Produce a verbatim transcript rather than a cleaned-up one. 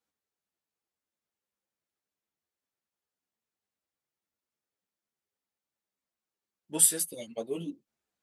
بُص يا اسطى، هم دول